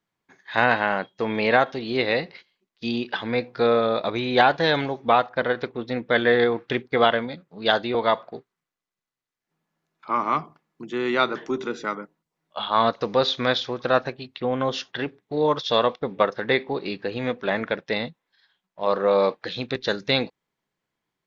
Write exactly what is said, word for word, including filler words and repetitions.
हाँ हाँ, तो मेरा तो ये है कि हम एक अ, अभी याद है हम लोग बात कर रहे थे कुछ दिन पहले वो ट्रिप के बारे में, वो याद ही होगा आपको। हाँ हाँ, मुझे याद है, पूरी तरह से याद है। हाँ, तो बस मैं सोच रहा था कि क्यों ना उस ट्रिप को और सौरभ के बर्थडे को एक ही में प्लान करते हैं और अ, कहीं पे चलते हैं।